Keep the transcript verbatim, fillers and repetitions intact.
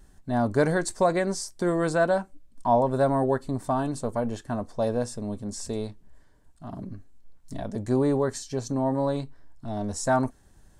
Now, Goodhertz plugins through Rosetta, all of them are working fine. So if I just kind of play this and we can see, um, yeah, the G U I works just normally. Uh, the sound